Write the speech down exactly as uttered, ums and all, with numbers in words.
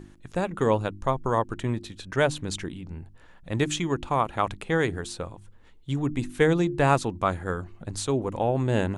If that girl had proper opportunity to dress, Mister Eden, and if she were taught how to carry herself, you would be fairly dazzled by her, and so would all men